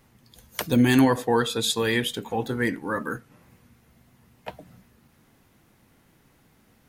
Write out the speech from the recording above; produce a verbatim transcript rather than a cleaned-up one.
The men were forced as slaves to cultivate rubber.